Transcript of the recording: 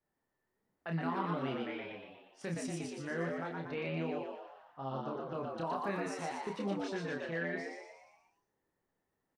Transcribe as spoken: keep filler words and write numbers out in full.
anomaly since he's familiar with Mike McDaniel. Uh, the, the Dolphins had fifty-one percent of their carries